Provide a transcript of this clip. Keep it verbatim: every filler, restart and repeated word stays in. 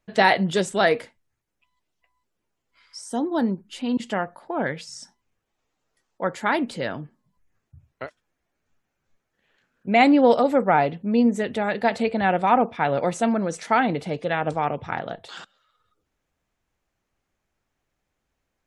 that and just like, someone changed our course or tried to. Manual override means it got taken out of autopilot, or someone was trying to take it out of autopilot.